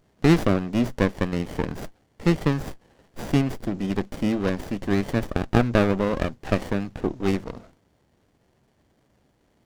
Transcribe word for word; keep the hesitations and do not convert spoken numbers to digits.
Based on these definitions, patience seems to be the key when situations are unbearable and passion could waver.